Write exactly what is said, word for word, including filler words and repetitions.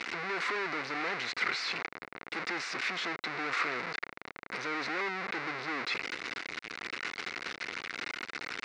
Be afraid of the magistracy. It is sufficient to be afraid. There is no need to be guilty.